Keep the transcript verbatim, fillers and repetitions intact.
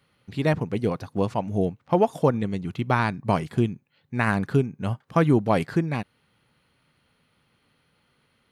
ที่ได้ผลประโยชน์จาก work from home เพราะว่าคนเนี่ยมันอยู่ที่บ้านบ่อยขึ้นนานขึ้นเนาะพออยู่บ่อยขึ้นนาน